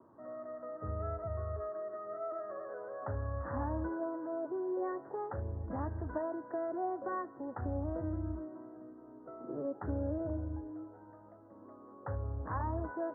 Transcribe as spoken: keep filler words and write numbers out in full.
भर करे बातें तेरी ये तेरी आए जो